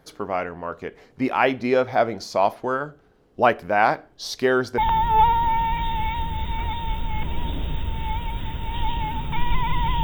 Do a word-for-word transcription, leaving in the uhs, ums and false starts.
provider market. The idea of having software like that scares the